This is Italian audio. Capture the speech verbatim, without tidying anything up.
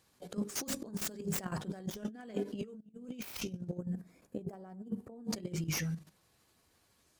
Fu sponsorizzato dal giornale Yomiuri Shimbun e dalla Nippon Television.